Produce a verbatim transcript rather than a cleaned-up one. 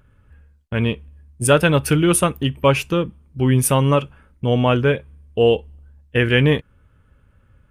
Hani zaten hatırlıyorsan ilk başta bu insanlar normalde o evreni